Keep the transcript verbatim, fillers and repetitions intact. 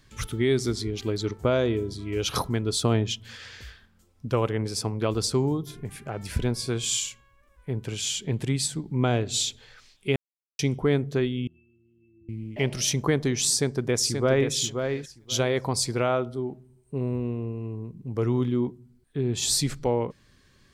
portuguesas e as leis europeias e as recomendações da Organização Mundial da Saúde. Enfim, há diferenças entre, entre isso, mas entre os cinquenta e, entre os cinquenta e os sessenta decibéis já é considerado um, um barulho excessivo para o,